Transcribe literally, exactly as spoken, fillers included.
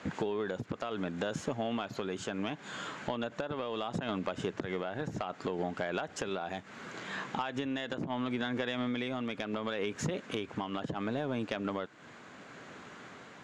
Covid अस्पताल में दस, होम आइसोलेशन में उनहत्तर व उल्लास एवं क्षेत्र के बाहर सात लोगों का इलाज चल रहा है। आज इन नए दस मामलों की जानकारी हमें मिली है, उनमें कैंप नंबर एक से एक मामला शामिल है। वहीं कैंप नंबर